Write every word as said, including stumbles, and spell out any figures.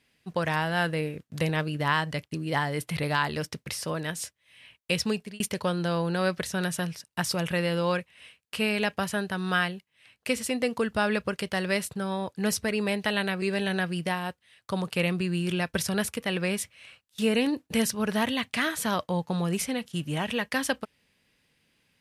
temporada de, de Navidad, de actividades, de regalos, de personas. Es muy triste cuando uno ve personas a, a su alrededor que la pasan tan mal, que se sienten culpables porque tal vez no, no experimentan la viven la Navidad como quieren vivirla. Personas que tal vez quieren desbordar la casa o, como dicen aquí, tirar la casa.